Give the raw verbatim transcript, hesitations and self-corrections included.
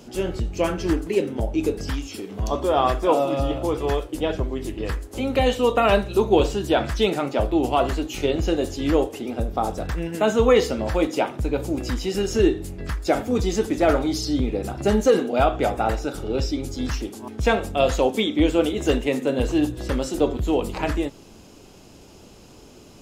真的只专注练某一个肌群吗？哦，对啊，只有腹肌，呃、或者说一定要全部一起练。应该说，当然，如果是讲健康角度的话，就是全身的肌肉平衡发展。嗯，但是为什么会讲这个腹肌？其实是讲腹肌是比较容易吸引人啊。真正我要表达的是核心肌群，像呃手臂，比如说你一整天真的是什么事都不做，你看电视。